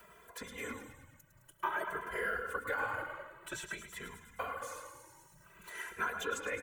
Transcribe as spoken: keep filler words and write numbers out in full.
To you, I prepare for God to speak to us. Not just a